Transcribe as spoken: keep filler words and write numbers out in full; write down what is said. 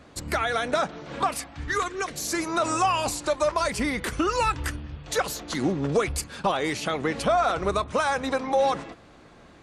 Skylander, but you have not seen the last of the mighty Cluck! Just you wait! I shall return with a plan even more